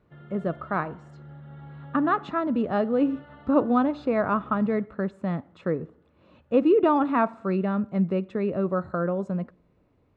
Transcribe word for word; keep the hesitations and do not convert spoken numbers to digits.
is of Christ. I'm not trying to be ugly, but want to share one hundred percent truth. If you don't have freedom and victory over hurdles in the